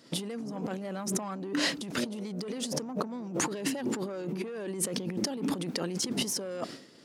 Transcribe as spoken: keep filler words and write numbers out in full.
Du lait, vous en parliez à l'instant, hein, du, du prix du litre de lait, justement, comment on pourrait faire pour euh, que les agriculteurs, les producteurs laitiers puissent euh,